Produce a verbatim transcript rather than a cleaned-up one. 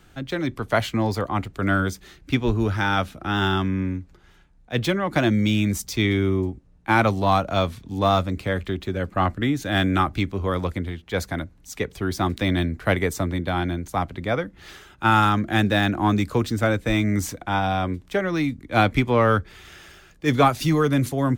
uh, generally professionals or entrepreneurs, people who have um, a general kind of means to add a lot of love and character to their properties, and not people who are looking to just kind of skip through something and try to get something done and slap it together. Um, and then on the coaching side of things, um, generally uh, people are... They've got fewer than four